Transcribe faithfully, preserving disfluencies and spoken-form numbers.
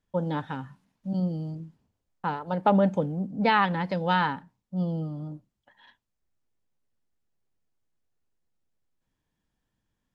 คนนะคะอืมค่ะมันประเมินผลยากนะจังว่าอืม